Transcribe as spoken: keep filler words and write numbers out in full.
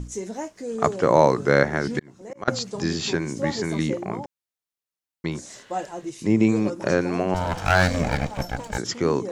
After all, there has been much decision recently on me needing a more high and skilled